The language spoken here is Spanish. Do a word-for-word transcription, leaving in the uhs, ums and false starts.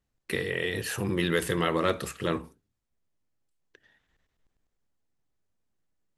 que son mil veces más baratos, claro.